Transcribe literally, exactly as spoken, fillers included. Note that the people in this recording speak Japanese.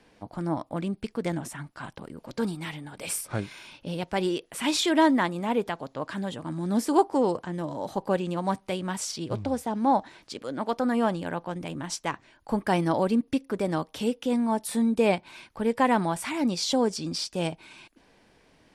このオリンピックでの参加ということになるのです、はい。えー、やっぱり最終ランナーになれたことを彼女がものすごくあの誇りに思っていますし、お父さんも自分のことのように喜んでいました。今回のオリンピックでの経験を積んで、これからもさらに精進して